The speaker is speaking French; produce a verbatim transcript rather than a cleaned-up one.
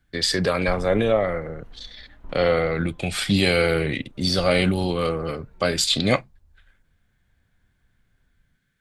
Et ces dernières années-là, euh, euh, le conflit euh, israélo-palestinien.